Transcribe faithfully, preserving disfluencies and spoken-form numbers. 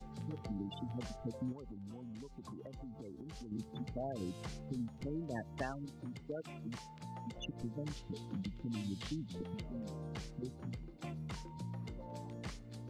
Certainly, she had to take more than one look at the everyday influence inside to retain that balance and judgment which should prevent it from becoming the truth of the person.